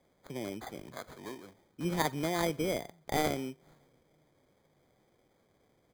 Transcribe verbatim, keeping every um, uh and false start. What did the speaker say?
Absolutely. You have no idea. And